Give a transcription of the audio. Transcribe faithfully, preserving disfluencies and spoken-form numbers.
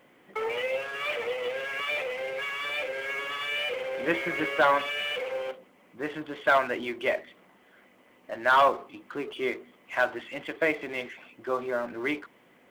This is the sound. This is the sound that you get. And now you click here, you have this interface, and then go here on the record.